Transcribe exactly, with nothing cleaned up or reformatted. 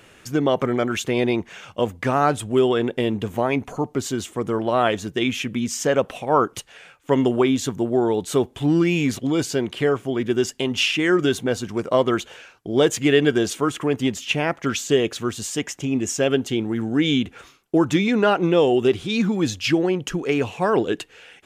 them up in an understanding of God's will and, and divine purposes for their lives, that they should be set apart from the ways of the world. So please listen carefully to this and share this message with others. Let's get into this. First Corinthians chapter six, verses sixteen to seventeen, we read, "Or do you not know that he who is joined to a harlot